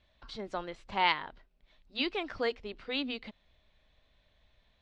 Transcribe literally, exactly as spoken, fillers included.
Options on this tab. You can click the preview